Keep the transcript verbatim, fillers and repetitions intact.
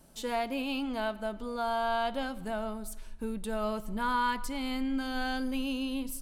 shedding of the blood of those who doth not in the least